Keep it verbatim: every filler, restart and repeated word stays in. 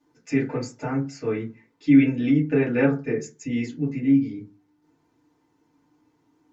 cirkonstancoj, kiujn li tre lerte sciis utiligi.